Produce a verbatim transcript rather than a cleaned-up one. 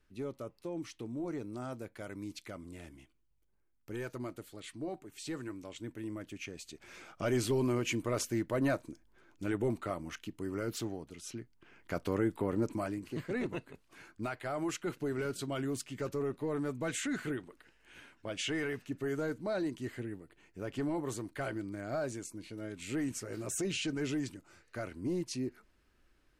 идет о том, что море надо кормить камнями. При этом это флешмоб, и все в нем должны принимать участие. А резоны очень простые и понятны. На любом камушке появляются водоросли, которые кормят маленьких рыбок. На камушках появляются моллюски, которые кормят больших рыбок. Большие рыбки поедают маленьких рыбок. И таким образом каменный оазис начинает жить своей насыщенной жизнью. Кормите